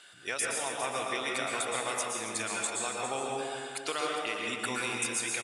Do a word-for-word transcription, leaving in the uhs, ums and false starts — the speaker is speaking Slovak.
Ja sa volám Pavel Bielika a rozprávať sa budem s Janou Sedlákovou, ktorá je výkonný cez víkend